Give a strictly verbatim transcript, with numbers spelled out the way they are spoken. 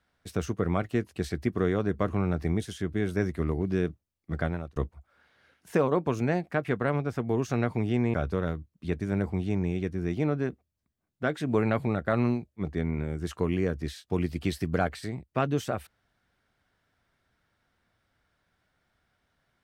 στα σούπερ μάρκετ και σε τι προϊόντα υπάρχουν ανατιμήσεις οι οποίες δεν δικαιολογούνται με κανένα τρόπο. Θεωρώ πως ναι, κάποια πράγματα θα μπορούσαν να έχουν γίνει. Τώρα, γιατί δεν έχουν γίνει ή γιατί δεν γίνονται, εντάξει, μπορεί να έχουν να κάνουν με την δυσκολία της πολιτικής στην πράξη. Πάντως,